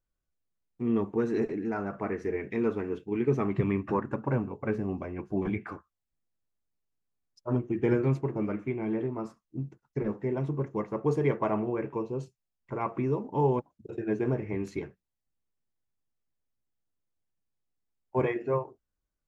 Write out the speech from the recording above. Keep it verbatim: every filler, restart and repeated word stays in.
No, pues eh, la de aparecer en, en los baños públicos, a mí que me importa, por ejemplo, aparecer en un baño público. O sea, me estoy teletransportando al final y además mm, creo que la superfuerza pues sería para mover cosas rápido o en situaciones de emergencia. Por eso,